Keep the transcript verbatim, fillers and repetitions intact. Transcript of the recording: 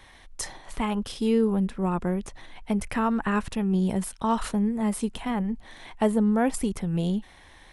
Thank you and Robert, and come after me as often as you can, as a mercy to me.